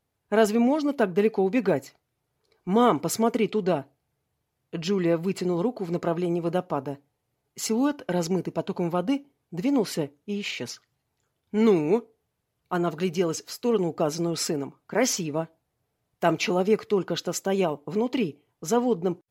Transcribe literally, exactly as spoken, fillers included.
Разве можно так далеко убегать? Мам, посмотри туда. Джулия вытянул руку в направлении водопада. Силуэт, размытый потоком воды, двинулся и исчез. Ну? Она вгляделась в сторону, указанную сыном. Красиво. Там человек только что стоял, внутри, за водным